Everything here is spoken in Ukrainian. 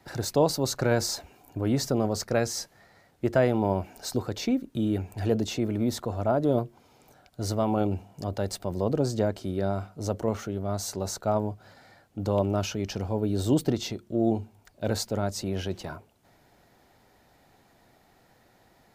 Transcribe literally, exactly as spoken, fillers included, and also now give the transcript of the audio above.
Христос Воскрес! Воістину Воскрес! Вітаємо слухачів і глядачів Львівського радіо. З вами отець Павло Дроздяк, і я запрошую вас ласкаво до нашої чергової зустрічі у ресторації життя.